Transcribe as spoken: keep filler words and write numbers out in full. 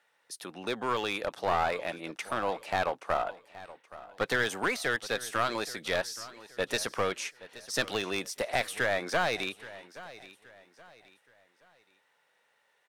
is to liberally apply an internal cattle prod. But there is research that strongly suggests that this approach simply leads to extra anxiety